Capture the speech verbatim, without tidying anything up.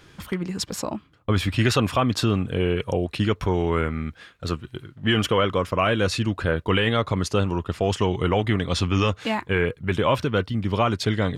frivillighedsbaseret. Og hvis vi kigger sådan frem i tiden øh, og kigger på, øh, altså vi ønsker jo alt godt for dig, lad os sige, du kan gå længere, komme et sted hen, hvor du kan foreslå øh, lovgivning osv. Ja. Øh, vil det ofte være din liberale tilgang